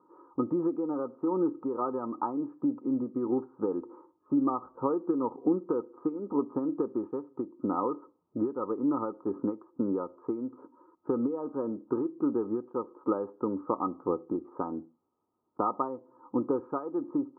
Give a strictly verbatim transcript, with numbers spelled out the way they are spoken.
Und diese Generation ist gerade am Einstieg in die Berufswelt. Sie macht heute noch unter zehn Prozent der Beschäftigten aus, wird aber innerhalb des nächsten Jahrzehnts für mehr als ein Drittel der Wirtschaftsleistung verantwortlich sein. Dabei unterscheidet sich